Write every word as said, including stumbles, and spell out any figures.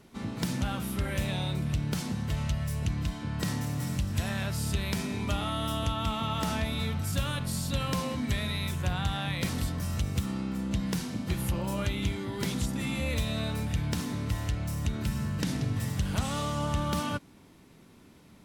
My friend, passing by, you touched so many lives before you reached the end. Oh.